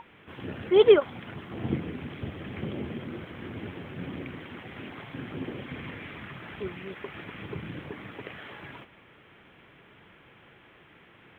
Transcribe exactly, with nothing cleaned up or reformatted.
Ne diyor?